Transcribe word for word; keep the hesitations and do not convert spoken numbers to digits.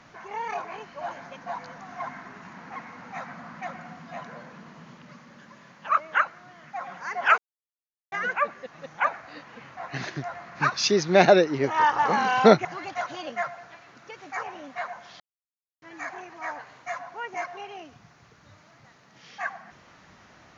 She's mad at you. Go get the kitty. Get the kitty. On the table. Where's the kitty?